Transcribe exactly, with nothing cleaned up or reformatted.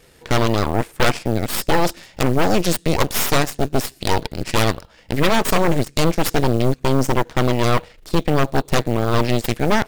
coming out, refreshing your skills, and really just be obsessed with this field in general. If you're not someone who's interested in new things that are coming out, keeping up with technologies, if you're not